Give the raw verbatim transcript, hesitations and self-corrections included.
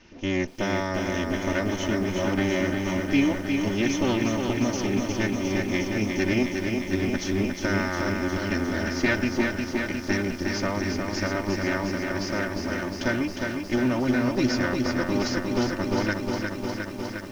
que está eh, mejorando su indicadores productivos, y eso de alguna forma significa que este interés del inversionista de origen asiático que estén interesados en empezar a apropiar una empresa como Australia es una buena noticia para todo el sector, para toda la